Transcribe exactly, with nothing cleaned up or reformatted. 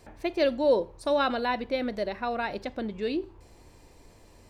feccere goo sowama laabi temedere hawra e capanɗe joyyi